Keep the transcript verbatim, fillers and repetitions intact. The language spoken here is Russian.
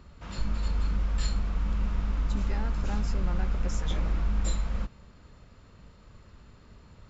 чемпионат франции монако псж